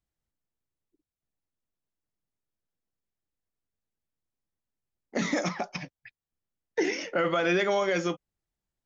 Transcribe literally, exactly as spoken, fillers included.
Me parece como que